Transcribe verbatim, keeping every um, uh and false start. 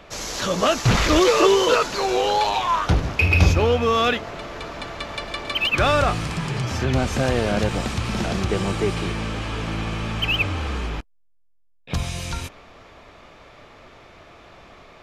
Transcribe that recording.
勝負あり。ガーラ。砂さえあれば何でもできる。